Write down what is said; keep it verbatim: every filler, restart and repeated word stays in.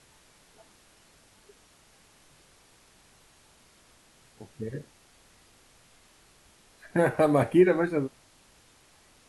اوكي. ما اكيد يا باشا.